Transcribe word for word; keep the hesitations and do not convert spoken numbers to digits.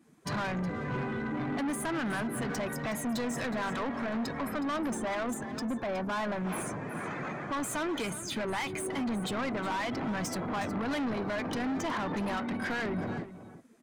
home. In the summer months it takes passengers around Auckland or for longer sails to the Bay of Islands. While some guests relax and enjoy the ride, most are quite willingly roped in to helping out the crew.